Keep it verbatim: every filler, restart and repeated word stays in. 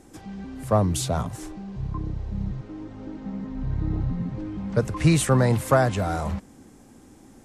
from south. But the peace remained fragile.